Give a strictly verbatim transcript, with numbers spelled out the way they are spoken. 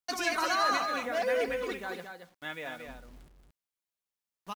मैं भी आ रहा हूँ।